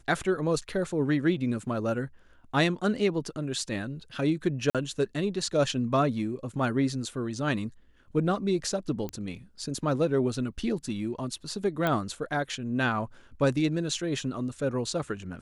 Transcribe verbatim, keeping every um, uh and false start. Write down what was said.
After a most careful rereading of my letter, I am unable to understand how you could judge that any discussion by you of my reasons for resigning would not be acceptable to me, since my letter was an appeal to you on specific grounds for action now by the administration on the federal suffrage amendment.